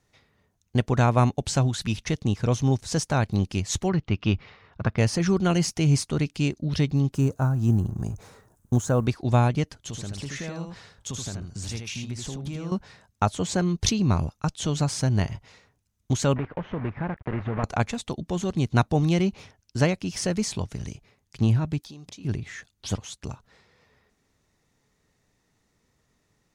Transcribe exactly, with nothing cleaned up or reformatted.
Nepodávám obsahu svých četných rozmluv se státníky, s politiky a také se žurnalisty, historiky, úředníky a jinými. Musel bych uvádět, co, co jsem slyšel, co jsem z řečí vysoudil a co jsem přijímal a co zase ne. Musel bych osoby charakterizovat a často upozornit na poměry, za jakých se vyslovili. Kniha by tím příliš vzrostla.